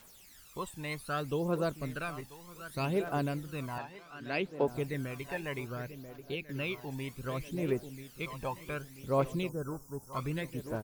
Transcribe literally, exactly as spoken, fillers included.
ਉਸ ਨੇ ਸਾਲ ਦੋ ਹਜ਼ਾਰ ਪੰਦਰਾਂ ਵਿੱਚ ਸਾਹਿਲ ਆਨੰਦ ਦੇ ਨਾਲ ਲਾਈਫ ਓਕੇ ਦੇ ਮੈਡੀਕਲ ਲੜੀਵਾਰ ਇੱਕ ਨਈ ਉਮੀਦ ਰੋਸ਼ਨੀ ਵਿੱਚ ਇੱਕ ਡਾਕਟਰ ਰੋਸ਼ਨੀ ਦੇ ਰੂਪ ਵਿੱਚ ਅਭਿਨੈ ਕੀਤਾ।